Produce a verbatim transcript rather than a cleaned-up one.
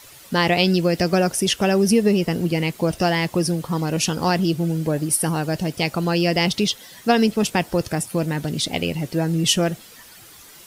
Mára ennyi volt a Galaxis Kalauz, jövő héten ugyanekkor találkozunk, hamarosan archívumunkból visszahallgathatják a mai adást is, valamint most már podcast formában is elérhető a műsor.